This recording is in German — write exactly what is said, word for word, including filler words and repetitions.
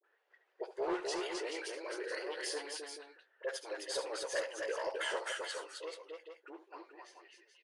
Obwohl zehn zunächst mal wieder einig sind, dass man die Sommerzeit wieder abschafft, sonst tut man es nicht.